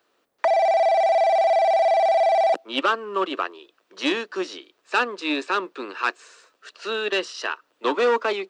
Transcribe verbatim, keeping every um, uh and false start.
にばん乗り場にじゅうくじさんじゅうさんぷん発普通列車延岡行